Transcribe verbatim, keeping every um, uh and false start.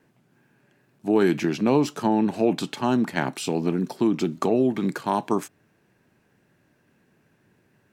Voyager's nose cone holds a time capsule that includes a gold and copper